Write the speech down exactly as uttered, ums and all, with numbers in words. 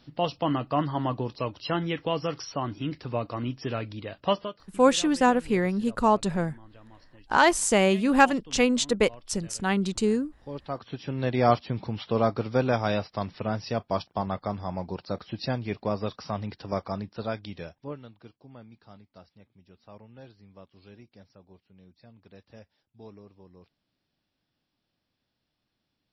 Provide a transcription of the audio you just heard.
Պաշտպանական համագործակցության երկու հազար քսանհինգ թվականի ծրագիրը։ Before she was out of hearing, he called to her. I say, you haven't changed a bit since ninety-two. Խորհրդակցությունների արդյունքում ստորագրվել է Հայաստան-Ֆրանսիա պաշտպանական համագործակցության երկու հազար քսանհինգ թվականի ծրագիրը, որն ընդգրկում է մի քանի տասնյակ միջոցառումներ զինված ուժերի կենսագործունեության գրեթե բոլոր ոլորտներում։